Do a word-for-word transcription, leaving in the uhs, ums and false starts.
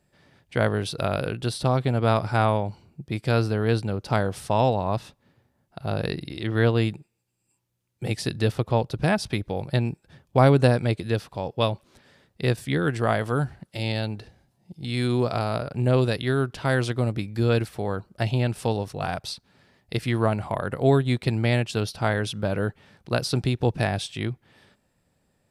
drivers, uh, just talking about how because there is no tire fall off, uh, it really makes it difficult to pass people. And why would that make it difficult? Well, if you're a driver and you uh, know that your tires are going to be good for a handful of laps if you run hard, or you can manage those tires better, let some people past you,